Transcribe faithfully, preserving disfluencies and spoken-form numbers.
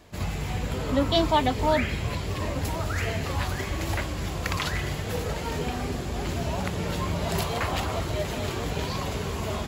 Looking for the food.